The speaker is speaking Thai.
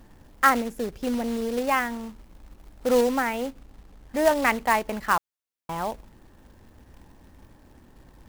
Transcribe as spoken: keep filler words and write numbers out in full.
อ่านหนังสือพิมพ์วันนี้หรือยังรู้ไหมเรื่องนั้นกลายเป็นข่าวแล้ว